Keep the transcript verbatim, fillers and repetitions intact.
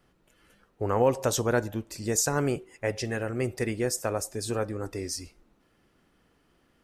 Una volta superati tutti gli esami è generalmente richiesta la stesura di una tesi.